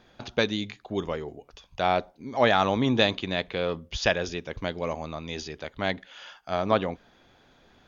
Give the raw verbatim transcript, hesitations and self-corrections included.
pedig kurva jó volt. Tehát ajánlom mindenkinek, szerezzétek meg valahonnan, nézzétek meg. Nagyon